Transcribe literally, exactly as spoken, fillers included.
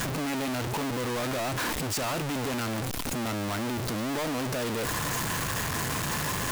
ಮೇಲೆ ನಡ್ಕೊಂಡು ಬರುವಾಗ ಜಾರ್ ಬಿದ್ದೆ ನಾನು. ನನ್ನ ಮಂಡಿ ತುಂಬ ನೋಯ್ತಾ ಇದೆ.